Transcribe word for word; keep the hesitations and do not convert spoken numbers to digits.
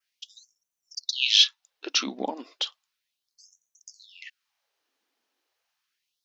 that you want.